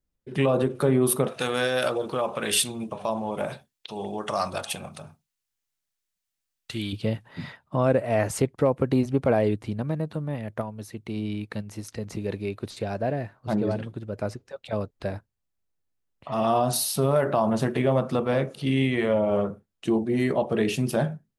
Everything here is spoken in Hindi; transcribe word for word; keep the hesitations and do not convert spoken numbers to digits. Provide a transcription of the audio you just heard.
लॉजिक का यूज करते हुए अगर कोई ऑपरेशन परफॉर्म हो रहा है तो वो ट्रांजैक्शन होता है। ठीक है। और एसिड प्रॉपर्टीज भी पढ़ाई हुई थी ना मैंने, तो मैं एटॉमिसिटी कंसिस्टेंसी करके कुछ याद आ रहा है, हाँ उसके जी। बारे में कुछ बता सकते हो क्या होता है? आ, सर एटॉमिसिटी का मतलब है कि अ, जो भी ऑपरेशंस हैं